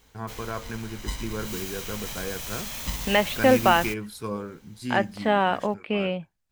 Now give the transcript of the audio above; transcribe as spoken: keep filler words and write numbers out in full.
यहाँ पर आपने मुझे पिछली बार भेजा था, बताया था, नेशनल कनेरी पार्क। केव्स और जी जी अच्छा, नेशनल ओके। पार्क।